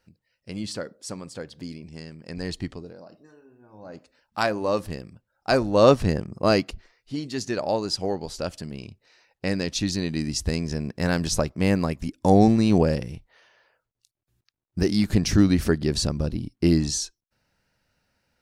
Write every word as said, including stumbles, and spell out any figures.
and you start, someone starts beating him, and there's people that are like, no, no, no, no, like, I love him. I love him. Like, he just did all this horrible stuff to me, and they're choosing to do these things, and, and I'm just like, man, like, the only way that you can truly forgive somebody is